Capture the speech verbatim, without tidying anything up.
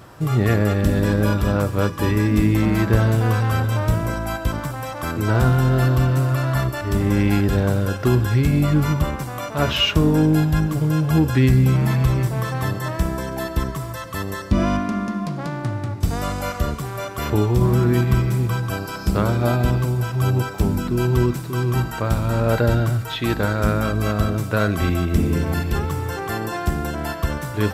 Yeah, lavadeira, na beira do rio achou um rubi. Foi salvo o conduto para tirá-la dali.